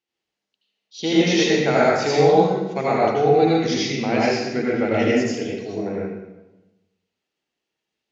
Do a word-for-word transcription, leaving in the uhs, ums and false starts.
Chemische Interaktion von Atomen geschieht meist über Divergenzelektronen.